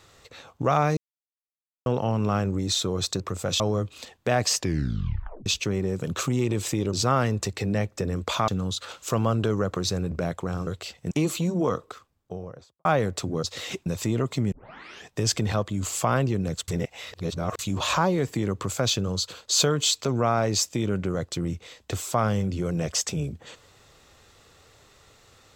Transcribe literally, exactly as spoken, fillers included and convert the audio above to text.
Rise online resource to professional backstage, administrative, and creative theater designed to connect and empower professionals from underrepresented backgrounds. And if you work or aspire to work in the theater community, this can help you find your next minute. If you hire theater professionals, search the Rise Theater Directory to find your next team.